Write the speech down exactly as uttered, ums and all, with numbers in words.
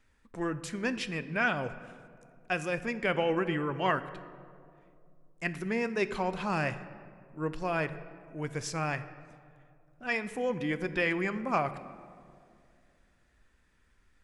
For to mention it now, as I think I've already remarked. And the man they called High replied with a sigh, I informed you the day we embarked.